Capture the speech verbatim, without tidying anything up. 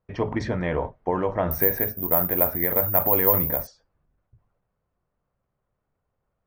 hecho prisionero por los franceses durante las guerras napoleónicas.